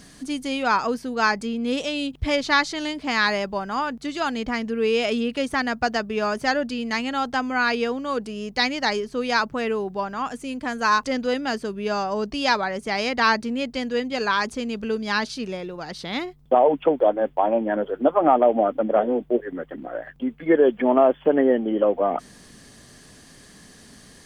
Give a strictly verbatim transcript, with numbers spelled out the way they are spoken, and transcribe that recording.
ကြီးကျေးရွာအုပ်စုကဒီနေအိမ်ဖယ်ရှားရှင်းလင်းခံရတယ်ပေါ့နော်ကျူးကျော်နေထိုင်သူတွေရဲ့အရေးကိစ္စနဲ့ပတ်သက်ပြီးတော့ဆရာတို့ဒီနိုင်ငံတော်သမ္မတရုံးတို့ဒီတိုင်းဒေသကြီးအစိုးရအဖွဲ့တို့ပေါ့နော်အစီရင်ခံစာတင်သွင်းမယ်ဆိုပြီးတော့ဟိုသိရပါတယ်ဆရာရဲ့ဒါဒီနေ့တင်သွင်းပြလာအခြေအနေဘယ်လိုများရှိလဲလို့ပါရှင်စာအုပ်ချုပ်တာနဲ့ဘာနဲ့ညာလို့ဆိုနှစ်ပတ်ငါလောက်မှသမ္မတရုံးပို့ပေးမယ်တင်ပါတယ်ဒီပြီးခဲ့တဲ့ဇွန်လဆယ်နှစ်ရက်နေ့လောက်က